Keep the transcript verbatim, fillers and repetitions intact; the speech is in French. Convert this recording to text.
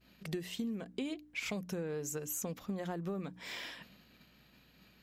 de film et chanteuse. Son premier album